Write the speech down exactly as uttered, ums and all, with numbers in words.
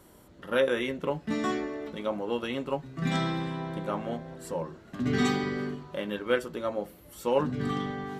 re de intro, tengamos do de intro, tengamos sol. En el verso tengamos sol,